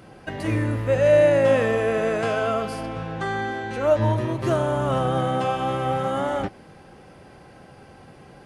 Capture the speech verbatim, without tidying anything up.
Too fast, trouble will come.